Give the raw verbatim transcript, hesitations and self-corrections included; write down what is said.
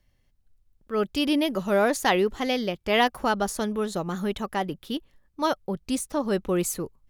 প্ৰতিদিনে ঘৰৰ চাৰিওফালে লেতেৰা খোৱা বাচনবোৰ জমা হৈ থকা দেখি মই অতিষ্ঠ হৈ পৰিছোঁ।